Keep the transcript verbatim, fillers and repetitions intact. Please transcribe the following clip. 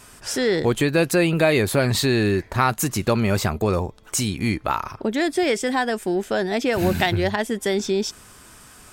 是，我觉得这应该也算是他自己都没有想过的际遇吧。我觉得这也是他的福分，而且我感觉他是真心